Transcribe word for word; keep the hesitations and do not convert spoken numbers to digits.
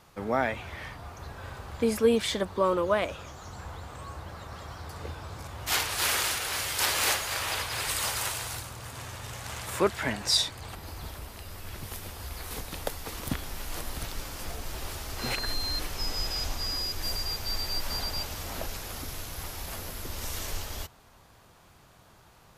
Why? These leaves should have blown away. Footprints.